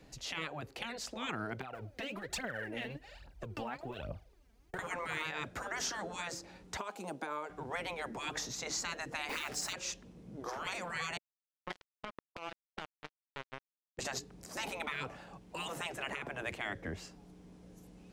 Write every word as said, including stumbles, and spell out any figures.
to chat with Karen Slaughter about a big return in The Black Widow. When my uh, producer was talking about reading your books, she said that they had such great writing. Just thinking about all the things that had happened to the characters.